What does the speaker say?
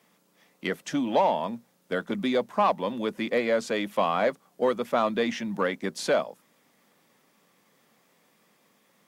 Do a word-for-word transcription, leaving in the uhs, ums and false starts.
If too long, there could be a problem with the A S A five or the foundation brake itself.